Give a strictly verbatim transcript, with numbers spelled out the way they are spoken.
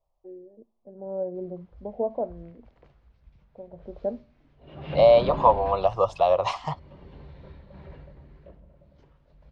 el, el modo de building. ¿Vos jugás con, con construcción? Eh, yo juego con las dos, la verdad.